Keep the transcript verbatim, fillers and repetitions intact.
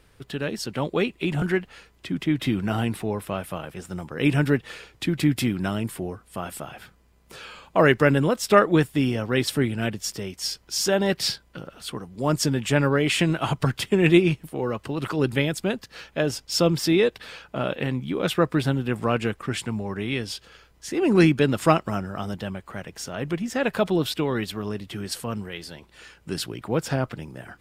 today, so don't wait. eight hundred, two two two, nine four five five is the number. eight hundred, two two two, nine four five five. All right, Brendan, let's start with the uh, race for United States Senate, uh, sort of once-in-a-generation opportunity for a political advancement, as some see it. Uh, and U S Representative Raja Krishnamoorthi has seemingly been the front-runner on the Democratic side, but he's had a couple of stories related to his fundraising this week. What's happening there?